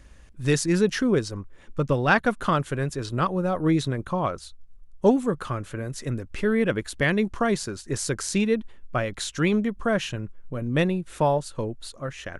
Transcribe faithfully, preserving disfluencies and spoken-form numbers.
This is a truism, but the lack of confidence is not without reason and cause. Overconfidence in the period of expanding prices is succeeded by extreme depression when many false hopes are shattered.